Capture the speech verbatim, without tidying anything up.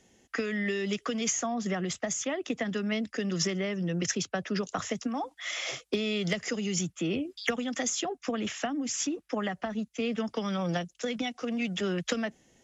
que le, les connaissances vers le spatial, qui est un domaine que nos élèves ne maîtrisent pas toujours parfaitement, et de la curiosité, l'orientation pour les femmes aussi, pour la parité. Donc on, on a très bien connu de Thomas